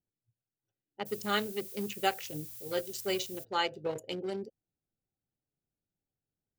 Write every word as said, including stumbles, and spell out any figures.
At the time of its introduction, the legislation applied to both England